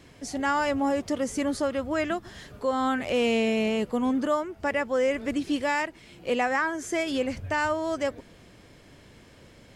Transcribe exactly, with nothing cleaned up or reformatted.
Hemos hecho recién un sobrevuelo con, eh, con un dron para poder verificar el avance y el estado de